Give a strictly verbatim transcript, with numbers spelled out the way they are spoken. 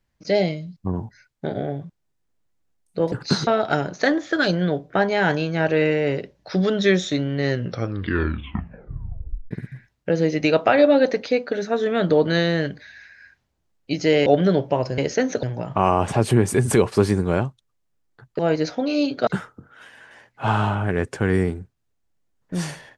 이제, 어, 어, 어. 역시 너가, 아, 센스가 있는 오빠냐 아니냐를 구분 지을 수 있는 단계야지. 그래서 이제 네가 파리바게뜨 케이크를 사주면 너는 이제 없는 오빠가 되는 센스가 없는 거야. 아, 사주면 센스가 없어지는 거야? 너가 이제 성의가 아, 레터링. 응.